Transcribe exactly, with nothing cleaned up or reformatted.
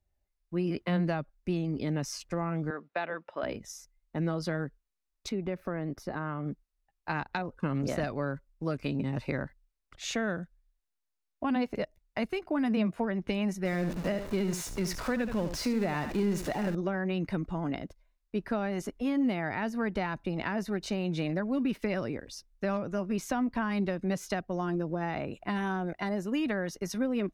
we end up being in a stronger, better place. And those are two different um, uh, outcomes yeah. that we're looking at here. Sure. Well, I, th- I think one of the important things there that is, is critical to that is the learning component. Because in there, as we're adapting, as we're changing, there will be failures. There'll, there'll be some kind of misstep along the way. Um, and as leaders, it's really important